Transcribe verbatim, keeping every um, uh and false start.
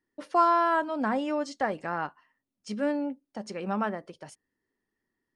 オファーの内容自体が、自分たちが今までやってきた